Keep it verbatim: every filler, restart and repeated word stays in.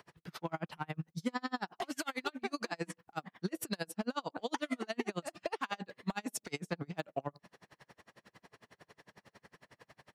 before our time. Yeah. Oh, sorry, not you guys. Um, listeners, hello. Older millennials had MySpace and we had Orkut.